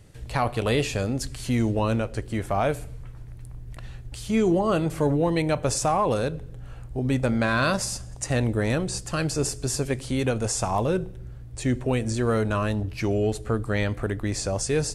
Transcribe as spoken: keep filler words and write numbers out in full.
calculations, Q one up to Q five. Q one for warming up a solid will be the mass, ten grams, times the specific heat of the solid, two point zero nine joules per gram per degree Celsius,